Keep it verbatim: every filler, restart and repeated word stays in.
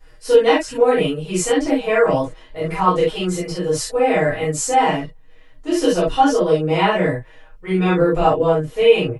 So next morning he sent a herald and called the kings into the square and said, "This is a puzzling matter. Remember but one thing,